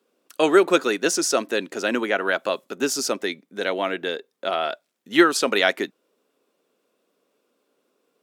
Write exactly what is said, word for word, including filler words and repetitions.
Oh, real quickly, this is something, because I know we got to wrap up, but this is something that I wanted to, uh, you're somebody I could